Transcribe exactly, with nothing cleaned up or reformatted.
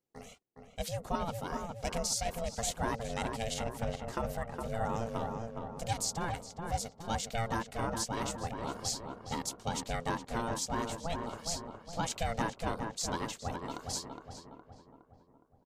If you qualify, they can safely prescribe you medication from the comfort of your own home. To get started, visit plushcare.com slash weight loss. That's plushcare.com slash weight loss. plushcare.com slash weight loss.